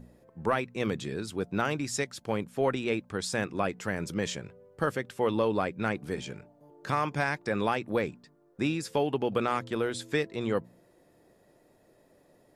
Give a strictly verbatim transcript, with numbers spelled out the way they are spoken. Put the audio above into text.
Bright images with ninety-six point four eight percent light transmission, perfect for low-light night vision. Compact and lightweight, these foldable binoculars fit in your